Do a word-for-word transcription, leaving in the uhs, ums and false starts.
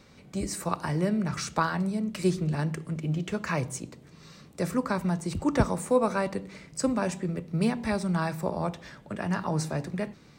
die es vor allem nach Spanien, Griechenland und in die Türkei zieht. Der Flughafen hat sich gut darauf vorbereitet, zum Beispiel mit mehr Personal vor Ort und einer Ausweitung der